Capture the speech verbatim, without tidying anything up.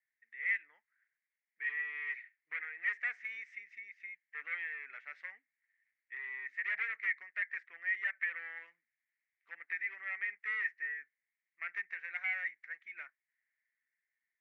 de él, ¿no? Eh, bueno, en esta sí, sí, sí, sí, te doy eh, la razón. Eh, sería bueno que contactes con ella, pero como te digo nuevamente, este, mantente relajada y tranquila.